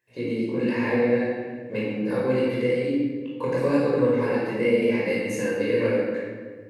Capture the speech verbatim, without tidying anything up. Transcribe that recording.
ابتدي كل حاجة من أول ابتدائي. كنت أخدها كل مرحلة ابتدائي إعدادي ثانوي، إيه رأيك؟